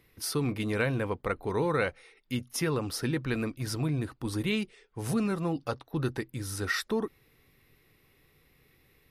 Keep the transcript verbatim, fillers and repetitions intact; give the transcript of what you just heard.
лицом генерального прокурора и телом, слепленным из мыльных пузырей, вынырнул откуда-то из-за штор